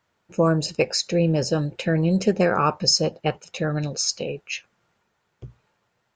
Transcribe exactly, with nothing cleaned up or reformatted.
Forms of extremism turn into their opposite at the terminal stage.